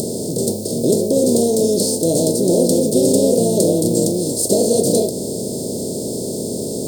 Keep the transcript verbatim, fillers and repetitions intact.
Любой малыш стать может генералом, сказать как